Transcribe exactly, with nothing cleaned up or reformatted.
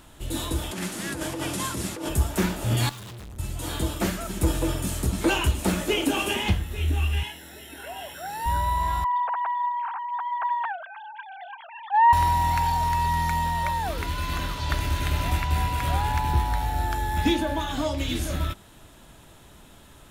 These are my homies.